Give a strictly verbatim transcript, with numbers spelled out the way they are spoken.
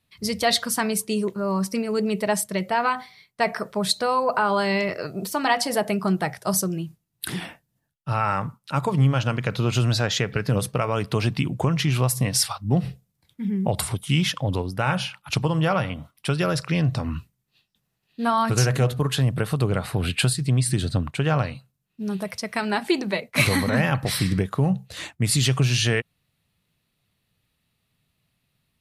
že ťažko sa mi s, tých, s tými ľuďmi teraz stretáva, tak poštou, ale som radšej za ten kontakt osobný. A ako vnímaš napríklad toto, čo sme sa ešte predtým rozprávali, to, že ty ukončíš vlastne svadbu, mm-hmm. odfotíš, odovzdáš a čo potom ďalej? Čo ďalej s klientom? No, toto či... je také odporúčanie pre fotografov, že čo si ty myslíš o tom? Čo ďalej? No tak čakám na feedback. Dobre, a po feedbacku? Myslíš akože, že